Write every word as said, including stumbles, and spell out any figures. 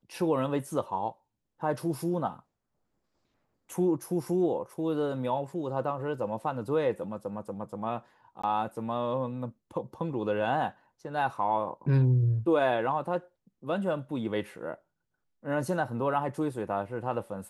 吃过人为自豪，他还出书呢，出出书出的描述他当时怎么犯的罪，怎么怎么怎么怎么啊，怎么嗯烹烹煮的人，现在好，嗯，对，然后他完全不以为耻，嗯，现在很多人还追随他，是他的粉丝。